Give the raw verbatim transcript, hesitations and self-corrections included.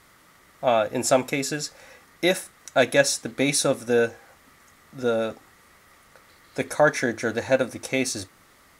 uh, in some cases. If, I guess, the base of the the the cartridge or the head of the case is